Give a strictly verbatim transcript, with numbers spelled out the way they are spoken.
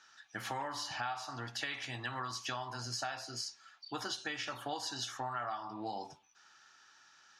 The force has undertaken numerous joint exercises with special forces from around the world.